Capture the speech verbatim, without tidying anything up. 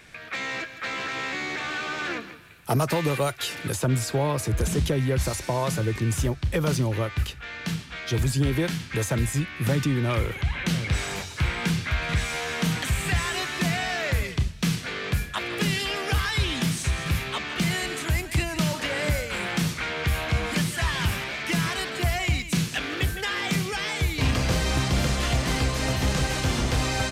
Amateurs de rock, le samedi soir, c'est à C K I A que ça se passe avec l'émission Évasion Rock. Je vous y invite le samedi vingt et une heures.